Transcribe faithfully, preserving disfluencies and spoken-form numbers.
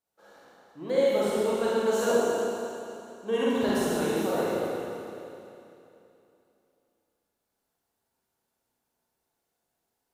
nevăzut pe Dumnezeu. Noi nu putem să trăim fără El.